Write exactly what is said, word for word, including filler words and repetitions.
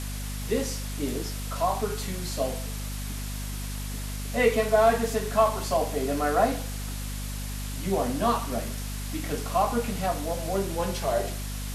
This is copper two sulfate. Hey, Ken, I just said copper sulfate. Am I right? You are not right, because copper can have one, more than one charge.